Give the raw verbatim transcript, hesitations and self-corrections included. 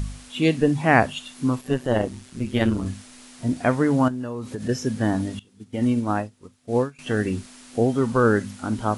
She had been hatched from a fifth egg to begin with, and everyone knows the disadvantage of beginning life with four sturdy, older birds on top